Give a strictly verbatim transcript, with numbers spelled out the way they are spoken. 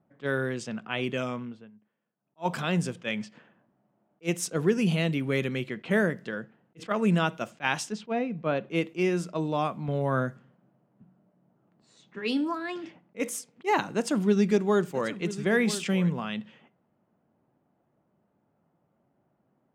characters and items and all kinds of things. It's a really handy way to make your character. It's probably not the fastest way, but it is a lot more streamlined. It's yeah, that's a really good word for that's it. Really it's very streamlined. It.